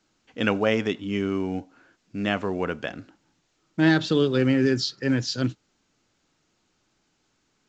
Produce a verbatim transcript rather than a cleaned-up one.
in a way that you never would have been. Absolutely. I mean, it's, and it's,